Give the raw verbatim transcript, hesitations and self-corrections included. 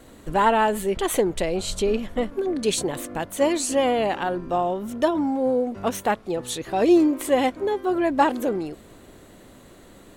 Dwa razy, czasem częściej, no, gdzieś na spacerze albo w domu, ostatnio przy choince, no w ogóle bardzo miło.